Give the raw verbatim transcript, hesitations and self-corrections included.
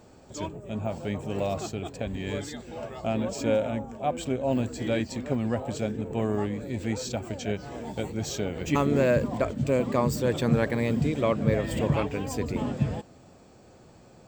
and have been for the last sort of ten years, and it's uh, an absolute honour today to come and represent the borough of East Staffordshire at this service. I'm uh, Doctor Councillor Chandra Kanaganti, Lord Mayor of Stoke-on-Trent City.